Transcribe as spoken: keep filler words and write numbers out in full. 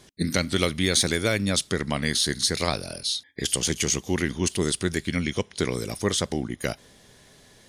en tanto las vías aledañas permanecen cerradas. Estos hechos ocurren justo después de que un helicóptero de la Fuerza Pública